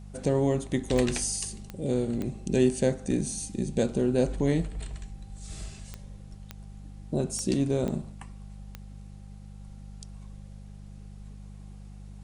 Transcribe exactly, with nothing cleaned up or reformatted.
afterwards because um, the effect is, is better that way. Let's see the